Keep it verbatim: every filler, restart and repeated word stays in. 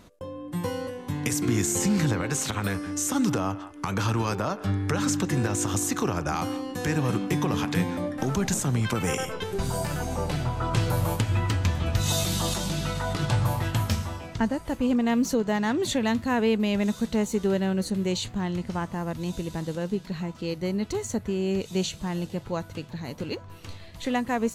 S B S Sinhala වැඩසටහන සඳුදා අඟහරුවාදා බ්‍රහස්පතින්දා සහ සිකුරාදා පෙරවරු එකොළහට ඔබට සමීප වේ. අදත් අපි එහෙමනම් සූදානම් ශ්‍රී ලංකාවේ මේ වෙනකොට සිදුවන උණුසුම් දේශපාලනික වාතාවරණය පිළිබඳව විග්‍රහයක දෙන්නට සතියේ දේශපාලනික පුවත් විග්‍රහය තුලින් ශ්‍රී ලංකාවේ